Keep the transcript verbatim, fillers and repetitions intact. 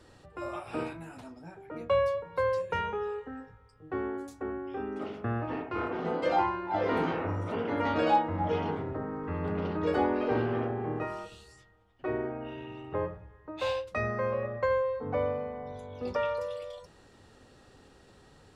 Uh, now done with that, I can get back to what I was